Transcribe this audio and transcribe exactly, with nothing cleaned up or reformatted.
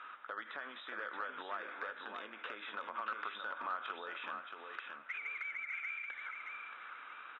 Every time you see that red light, that's an indication of one hundred percent modulation.